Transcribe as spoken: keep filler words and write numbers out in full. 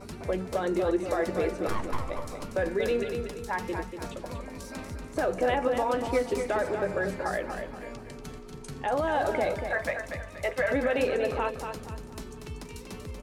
like fun to at least start a debate about something. But reading the package is essential. So, can I have a volunteer to start with the first card? Ella? Okay, perfect. And for everybody in the class,